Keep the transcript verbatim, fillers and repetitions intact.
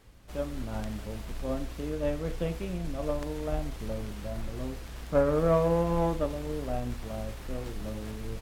Some nine volts of cornfield they were sinking in the lowlands, low down below. For oh, the lowlands lie so low.